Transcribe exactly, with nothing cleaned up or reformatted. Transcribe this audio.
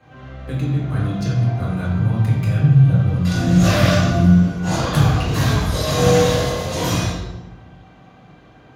Lakini panitia panganmu keken lamun